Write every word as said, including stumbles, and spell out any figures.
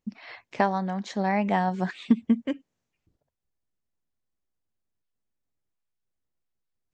que ela não te largava.